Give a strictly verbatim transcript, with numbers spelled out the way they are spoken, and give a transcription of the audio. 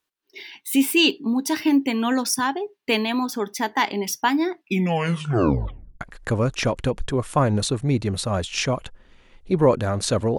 Sí, sí, mucha gente no lo sabe. Tenemos horchata en España y no es lo. Cover chopped up to a fineness of medium-sized shot. He brought down several